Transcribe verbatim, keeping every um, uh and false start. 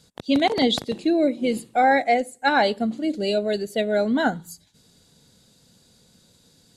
He managed to cure his R S I completely over the several months.